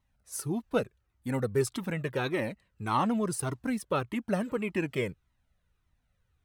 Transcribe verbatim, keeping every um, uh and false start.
Super! என்னோட best ஃப்ரெண்டுக்காக நானும் ஒரு சர்ப்ரைஸ் பார்ட்டி பிளான் பண்ணிட்டு இருக்கேன்.